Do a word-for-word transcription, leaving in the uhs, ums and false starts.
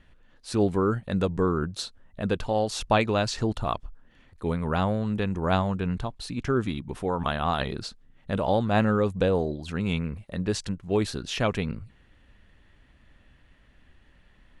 silver and the birds, and the tall spyglass hilltop, going round and round and topsy-turvy before my eyes, and all manner of bells ringing and distant voices shouting.